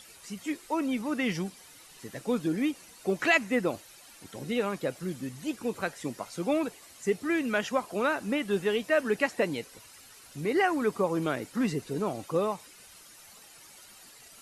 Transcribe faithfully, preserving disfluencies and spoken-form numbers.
se situe au niveau des joues. C'est à cause de lui qu'on claque des dents. Autant dire hein, qu'à plus de dix contractions par seconde, c'est plus une mâchoire qu'on a, mais de véritables castagnettes. Mais là où le corps humain est plus étonnant encore,